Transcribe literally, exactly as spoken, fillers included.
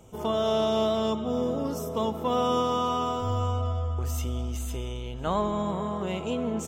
मुस्तफा उसी से नौ